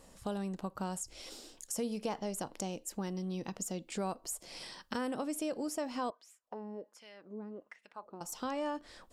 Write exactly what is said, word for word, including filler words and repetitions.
following the podcast, so you get those updates when a new episode drops. And obviously it also helps uh, to rank the podcast higher